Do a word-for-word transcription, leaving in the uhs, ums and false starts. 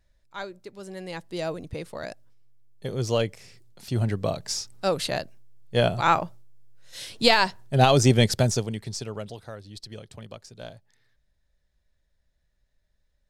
I wasn't in the F B O when you pay for it. It was like a few hundred bucks. Oh, shit. Yeah. Wow. Yeah. And that was even expensive when you consider rental cars. It used to be like twenty bucks a day.